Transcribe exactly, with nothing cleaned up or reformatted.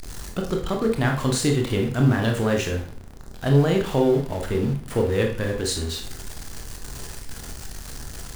But the public now considered him a man of leisure, and laid hold of him for their purposes.